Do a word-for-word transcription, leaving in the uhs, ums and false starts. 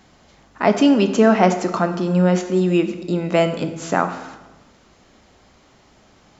I think retail has to continuously reinvent itself